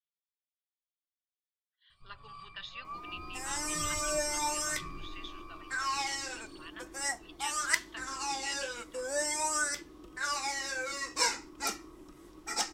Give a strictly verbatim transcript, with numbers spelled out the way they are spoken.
La computació cognitiva és la simulació dels processos de la intel·ligència humana mitjançant tecnologia digital.